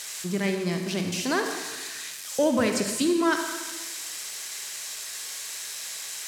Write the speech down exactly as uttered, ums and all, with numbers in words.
героиня женщина. Оба этих фильма